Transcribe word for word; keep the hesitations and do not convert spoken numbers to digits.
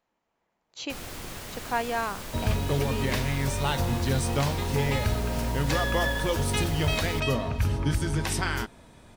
Chip, Chakaya, and throw up your hands like you just don't care, and rub up close to your neighbor. This is a time.